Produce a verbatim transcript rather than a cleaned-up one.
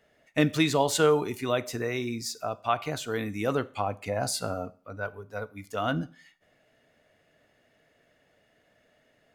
And please also, if you like today's uh, podcast or any of the other podcasts uh, that, that we've done,